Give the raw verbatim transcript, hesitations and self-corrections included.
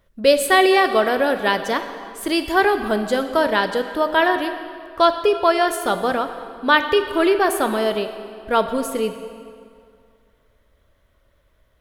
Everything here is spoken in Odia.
ବେଶାଳିଆଗଡ଼ର ରାଜା ଶ୍ରୀଧର ଭଞ୍ଜଙ୍କ ରାଜତ୍ୱ କାଳରେ କତିପୟ ଶବର ମାଟି ଖୋଳିବା ସମୟରେ ପ୍ରଭୁ ଶ୍ରୀ